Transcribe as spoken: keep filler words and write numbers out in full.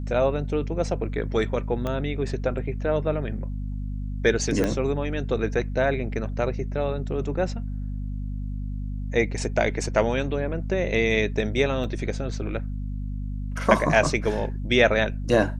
registrados dentro de tu casa, porque podéis jugar con más amigos y si están registrados da lo mismo. Pero si el yeah. sensor de movimiento detecta a alguien que no está registrado dentro de tu casa, eh, que se está que se está moviendo obviamente, eh, te envía la notificación al celular. Así como vía real. Ya. Yeah.